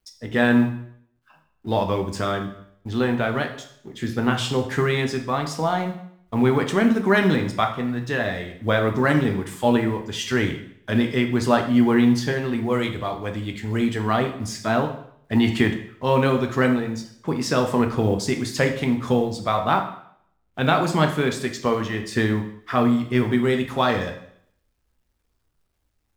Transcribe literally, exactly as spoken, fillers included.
Again, a lot of overtime. It was Learn Direct, which was the national careers advice line. And we were, do you remember the Gremlins back in the day, where a gremlin would follow you up the street? And it, it was like you were internally worried about whether you can read and write and spell. And you could, oh no, the Gremlins, put yourself on a course. It was taking calls about that. And that was my first exposure to how you, it will be really quiet.